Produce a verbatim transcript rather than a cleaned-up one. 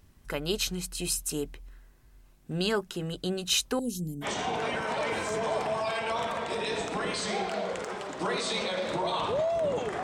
конечностью степь, мелкими и ничтожными.